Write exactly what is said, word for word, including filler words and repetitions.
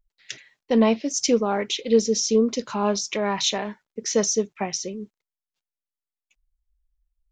The knife is too large; it is assumed to cause "Dyrrhacha", excessive pressing.